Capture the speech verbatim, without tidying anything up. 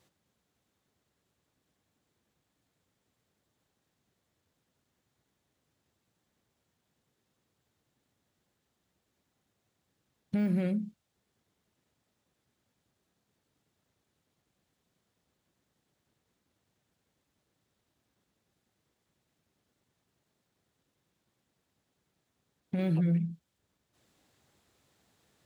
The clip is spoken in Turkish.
Hı hı. Hı hı.